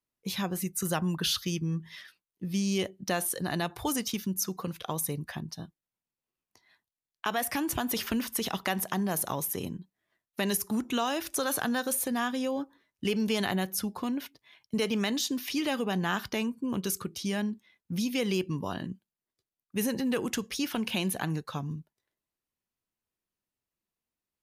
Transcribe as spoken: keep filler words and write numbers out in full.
ich habe sie zusammengeschrieben, wie das in einer positiven Zukunft aussehen könnte. Aber es kann zwanzig fünfzig auch ganz anders aussehen. Wenn es gut läuft, so das andere Szenario, leben wir in einer Zukunft, in der die Menschen viel darüber nachdenken und diskutieren, wie wir leben wollen. Wir sind in der Utopie von Keynes angekommen.